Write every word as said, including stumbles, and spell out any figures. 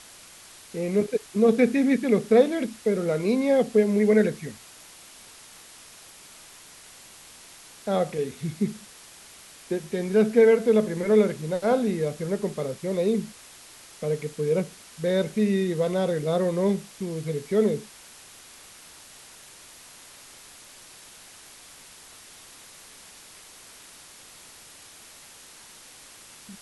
Eh, no sé, no sé si viste los trailers, pero la niña fue muy buena elección. Ah, ok. Te- tendrías que verte la primera, la original, y hacer una comparación ahí para que pudieras ver si van a arreglar o no sus elecciones.